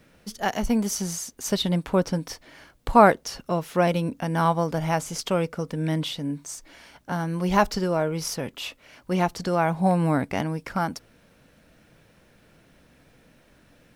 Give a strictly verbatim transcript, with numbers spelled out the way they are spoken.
I think this is such an important part of writing a novel that has historical dimensions. Um, we have to do our research. We have to do our homework, and we can't